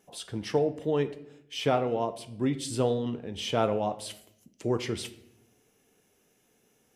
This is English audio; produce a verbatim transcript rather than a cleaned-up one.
Control Point, Shadow Ops Breach Zone, and Shadow Ops Fortress